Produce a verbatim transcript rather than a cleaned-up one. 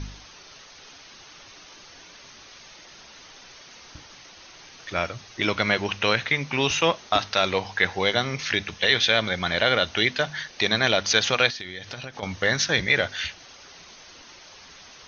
Claro. Y lo que me gustó es que incluso hasta los que juegan free to play, o sea, de manera gratuita, tienen el acceso a recibir estas recompensas y mira,